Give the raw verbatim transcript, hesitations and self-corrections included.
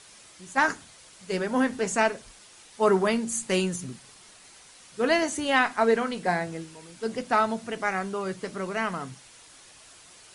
Quizás debemos empezar por Gwen Stensby. Yo le decía a Verónica en el momento en que estábamos preparando este programa